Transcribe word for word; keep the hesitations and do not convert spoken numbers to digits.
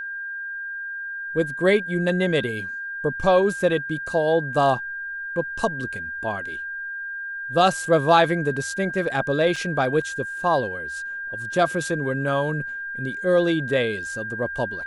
with great unanimity, proposed that it be called the Republican Party, thus reviving the distinctive appellation by which the followers of Jefferson were known in the early days of the Republic.